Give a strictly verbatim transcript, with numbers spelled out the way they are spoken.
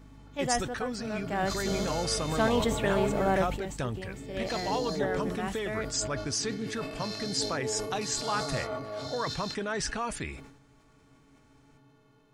Hey guys, it's the cozy you've been craving all summer Sony long. Just released a lot of P S Dunkin'. Pick up all of your pumpkin remastered. favorites, like the signature pumpkin spice iced latte or a pumpkin iced coffee.